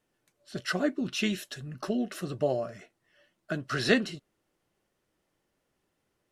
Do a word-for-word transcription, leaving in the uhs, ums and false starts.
The tribal chieftain called for the boy and presented